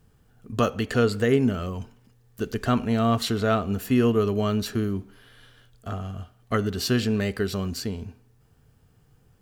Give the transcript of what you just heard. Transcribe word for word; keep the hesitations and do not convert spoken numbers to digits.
but because they know that the company officers out in the field are the ones who uh, are the decision makers on scene.